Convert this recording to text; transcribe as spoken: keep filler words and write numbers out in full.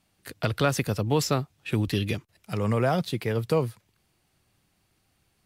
על קלאסיקת הבוסה שהוא תרגם. אלון אולארצ'יק, ערב טוב.